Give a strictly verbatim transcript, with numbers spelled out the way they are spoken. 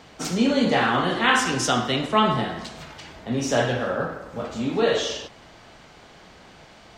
kneeling down and asking something from him. And he said to her, "What do you wish?"